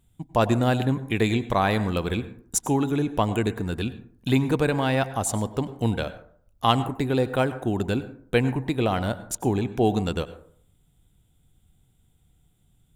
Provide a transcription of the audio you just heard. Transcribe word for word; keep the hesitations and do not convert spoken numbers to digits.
പതിനാലിനും ഇടയിൽ പ്രായമുള്ളവരിൽ സ്കൂളുകളിൽ പങ്കെടുക്കുന്നതിൽ ലിംഗപരമായ അസമത്വം ഉണ്ട്. ആൺകുട്ടികളേക്കാൾ കൂടുതൽ പെൺകുട്ടികളാണ് സ്കൂളിൽ പോകുന്നത്.